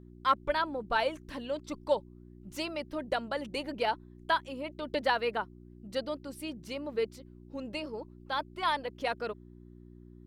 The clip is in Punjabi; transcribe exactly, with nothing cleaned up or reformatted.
ਆਪਣਾ ਮੋਬਾਈਲ ਥੱਲੋਂ ਚੁੱਕੋ। ਜੇ ਮੈਂਥੋਂ ਡੰਬਲ ਡਿੱਗ ਗਿਆ ਤਾਂ ਇਹ ਟੁੱਟ ਜਾਵੇਗਾ। ਜਦੋਂ ਤੁਸੀਂ ਜਿਮ ਵਿੱਚ ਹੁੰਦੇ ਹੋ ਤਾਂ ਧਿਆਨ ਰੱਖਿਆ ਕਰੋ।